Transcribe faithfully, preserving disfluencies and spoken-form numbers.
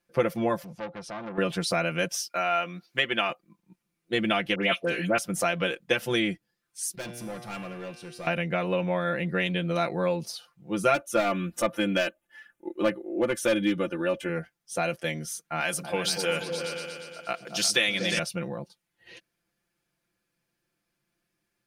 put a more focus on the realtor side of it. Um, maybe not, maybe not giving up the investment side, but definitely spent some more time on the realtor side and got a little more ingrained into that world. Was that um, something that, like, what excited you about the realtor side of things uh, as opposed to uh, just staying in the investment world?